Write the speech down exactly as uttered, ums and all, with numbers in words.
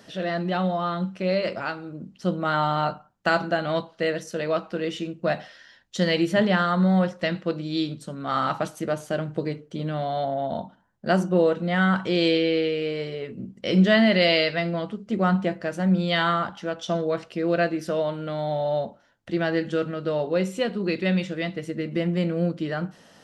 Ce ne andiamo anche, a, insomma, tarda notte, verso le quattro o le cinque ce ne risaliamo, il tempo di, insomma, farsi passare un pochettino la sbornia e, e in genere vengono tutti quanti a casa mia, ci facciamo qualche ora di sonno prima del giorno dopo e sia tu che i tuoi amici ovviamente siete benvenuti, tanto